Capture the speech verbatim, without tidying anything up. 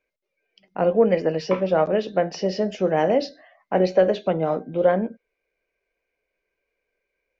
Algunes de les seves obres van ser censurades a l'Estat espanyol durant.